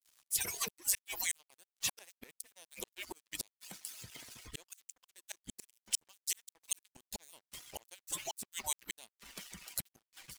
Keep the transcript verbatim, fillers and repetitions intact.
새로운 인생을 위하는 하나의 매체라는 것을 보여드리자. 영화의 초반에는 이들이 주만지에 적응하지 못하여 어설픈 모습을 보여줍니다. 그리고